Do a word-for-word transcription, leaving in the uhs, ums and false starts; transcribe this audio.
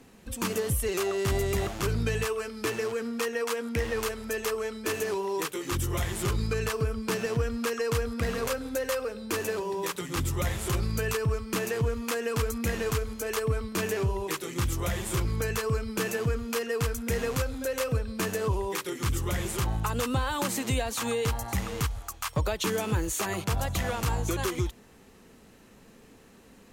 Twitter say Wembele, Wembele, Wembele, Wembele, Wembele, Wembele, oh. Get to you to rise up. Wembele, Wembele, Wembele, Wembele, Wembele, Wembele, oh. Get to you to rise up. Wembele, Wembele, Wembele, Wembele, Wembele, Wembele, oh. Get to you to rise up. Wembele, Wembele, Wembele, Wembele, Wembele, Wembele, oh. Get to you to rise up. I know man who see the asway. Okachira man sign. Okachira man sign.